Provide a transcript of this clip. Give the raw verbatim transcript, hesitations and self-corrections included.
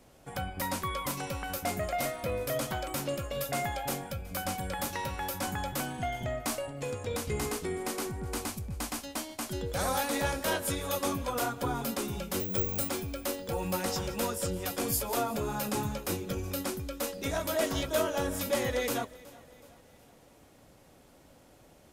Dola zibereka